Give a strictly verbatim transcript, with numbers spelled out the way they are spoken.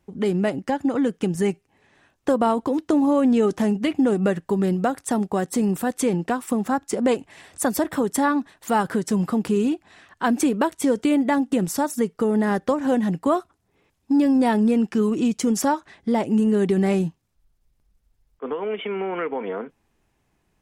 đẩy mạnh các nỗ lực kiểm dịch. Tờ báo cũng tung hô nhiều thành tích nổi bật của miền Bắc trong quá trình phát triển các phương pháp chữa bệnh, sản xuất khẩu trang và khử trùng không khí, ám chỉ Bắc Triều Tiên đang kiểm soát dịch corona tốt hơn Hàn Quốc. Nhưng nhà nghiên cứu Lee Chun-sok lại nghi ngờ điều này.